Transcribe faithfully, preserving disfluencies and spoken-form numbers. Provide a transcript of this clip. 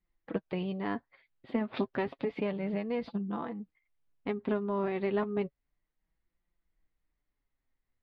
proteína se enfoca especiales en eso, ¿no? En, en promover el aumento